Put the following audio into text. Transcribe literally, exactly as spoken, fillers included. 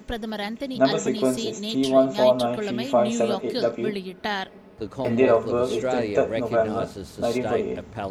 பிரதமர் Anthony Albanese நேற்று ஞாயிற்றுக்கிழமை நியூயார்க்கில் வெளியிட்டார். The Commonwealth of Australia recognises the state of Palestine.